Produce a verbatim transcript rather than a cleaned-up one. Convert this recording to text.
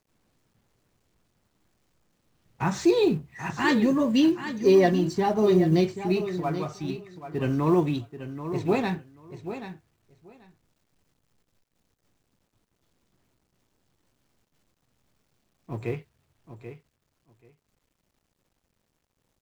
Ah, sí. Ah, yo lo vi eh, anunciado en Netflix o algo así, pero no lo vi. Es buena, es buena. Ok, ok.